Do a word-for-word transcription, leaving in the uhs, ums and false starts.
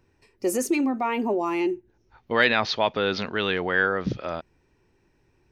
Does this mean we're buying Hawaiian? Well, right now, SWAPA isn't really aware of uh,